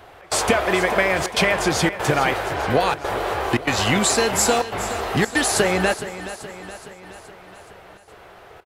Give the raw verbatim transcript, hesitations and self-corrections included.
Stephanie McMahon's chances here tonight. Why? Because you said so? You're just saying that.